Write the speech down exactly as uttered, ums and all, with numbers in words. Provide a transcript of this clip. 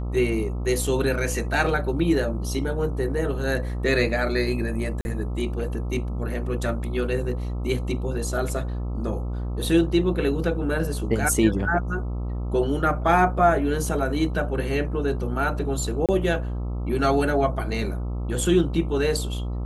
de, de sobre recetar la comida, si me hago entender, o sea, de agregarle ingredientes de este tipo, de este tipo, por ejemplo, champiñones de diez tipos de salsa. No, yo soy un tipo que le gusta comerse su carne Sencillo. asada con una papa y una ensaladita, por ejemplo, de tomate con cebolla y una buena guapanela. Yo soy un tipo de esos.